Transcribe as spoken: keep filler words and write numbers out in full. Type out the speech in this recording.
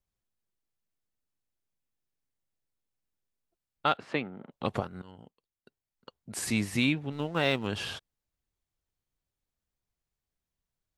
Ah, sim, opa, não, decisivo não é, mas